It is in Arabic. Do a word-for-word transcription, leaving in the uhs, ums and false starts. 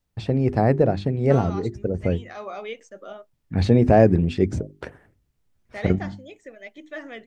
عشان يتعادل، عشان اه، يلعب عشان اكسترا تايم. التانيين او او يكسب اه. عشان يتعادل مش يكسب. ف... تلاتة عشان يكسب، انا اكيد فاهمة